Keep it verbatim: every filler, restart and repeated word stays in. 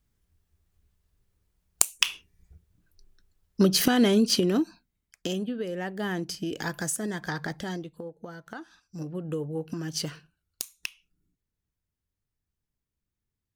Mu kifaananyi kino enjuba eraga nti akasana kaakatandika okwaka mu budde obw'okumakya.